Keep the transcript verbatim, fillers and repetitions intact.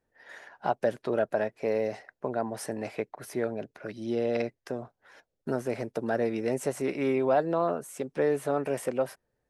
apertura para que pongamos en ejecución el proyecto, nos dejen tomar evidencias y, y igual no, siempre son recelosos.